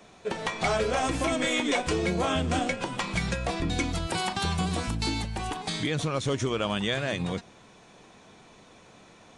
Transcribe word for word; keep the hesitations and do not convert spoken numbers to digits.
A la familia cubana. Bien, son las ocho de la mañana en nuestro